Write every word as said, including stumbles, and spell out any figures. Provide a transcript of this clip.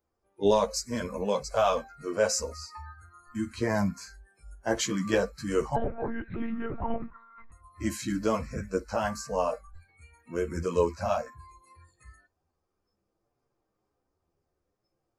locks in or locks out the vessels. You can't actually get to your home or you leave your home if you don't hit the time slot with, with the low tide.